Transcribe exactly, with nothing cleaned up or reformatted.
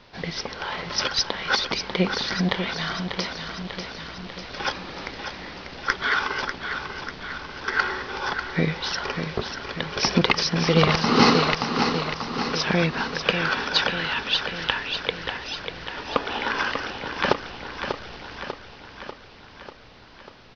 Bismillahirrahmanirrahim. Die nächsten dreimal. First, first, listen to some video. Sorry about the camera. It's really actually thirsty.